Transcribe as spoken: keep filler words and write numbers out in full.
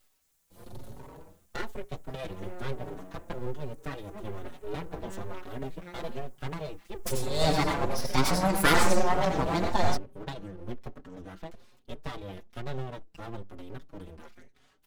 ஆப்பிரிக்க குடியரசில் தாங்கள் கப்பல் ஒன்று இத்தாலிய தீவான லாம்பெடூசா அருகில் கடலில் உடல்கள் மீட்கப்பட்டுள்ளதாக இத்தாலிய கடலோர காவல்படையினர் கூறுகின்றார்கள்.